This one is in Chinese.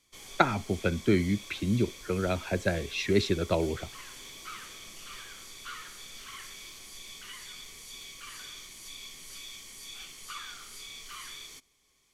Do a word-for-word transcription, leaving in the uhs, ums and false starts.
大部分对于品酒仍然还在学习的道路上。